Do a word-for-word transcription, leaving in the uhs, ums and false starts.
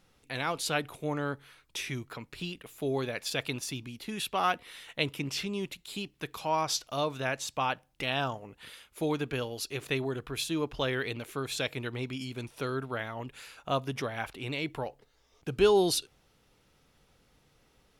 an outside corner to compete for that second C B two spot and continue to keep the cost of that spot down for the Bills if they were to pursue a player in the first, second, or maybe even third round of the draft in April. The Bills